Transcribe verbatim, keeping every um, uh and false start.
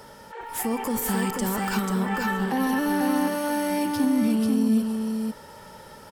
Vocalfy dot com.